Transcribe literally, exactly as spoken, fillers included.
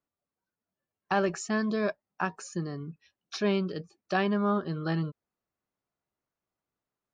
Alexander Aksanin trained at Dynamo in Leningrad.